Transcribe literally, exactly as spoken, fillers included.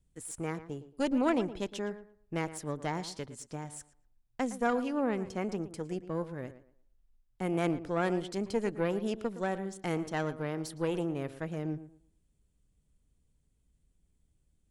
The snappy, "Good morning, pitcher." Maxwell dashed at his desk, as though he were intending to leap over it, and then plunged into the great heap of letters and telegrams waiting there for him.